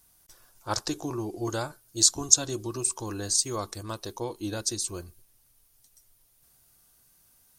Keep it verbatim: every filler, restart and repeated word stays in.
Artikulu hura hizkuntzari buruzko lezioak emateko idatzi zuen.